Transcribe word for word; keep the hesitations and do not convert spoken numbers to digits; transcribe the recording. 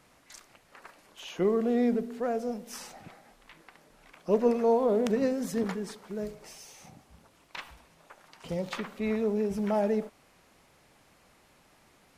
Surely the presence of the Lord is in this place. Can't you feel his mighty